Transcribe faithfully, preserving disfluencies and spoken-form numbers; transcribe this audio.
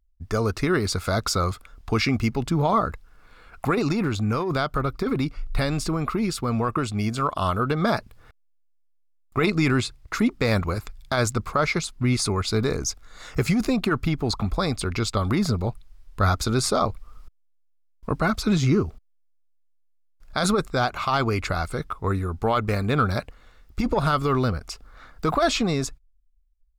deleterious effects of pushing people too hard. Great leaders know that productivity tends to increase when workers' needs are honored and met. Great leaders treat bandwidth as the precious resource it is. If you think your people's complaints are just unreasonable, perhaps it is so. Or perhaps it is you. As with that highway traffic or your broadband internet, people have their limits. The question is,